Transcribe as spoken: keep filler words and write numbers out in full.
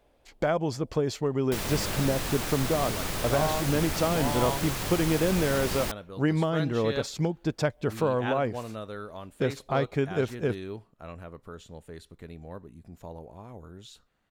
Babel's the place where we live disconnected from God. I've asked you many times, and I'll keep putting it in there as a reminder, like a smoke detector for our life. One another on Facebook, if I could, as if, you if, do. I don't have a personal Facebook anymore, but you can follow ours.